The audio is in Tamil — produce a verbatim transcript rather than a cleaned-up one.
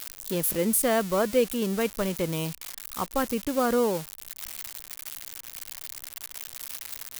என் ஃப்ரெண்ட்ஸ பர்த்டேக்கு இன்வைட் பண்ணிட்டேனே, அப்பா திட்டுவாரோ?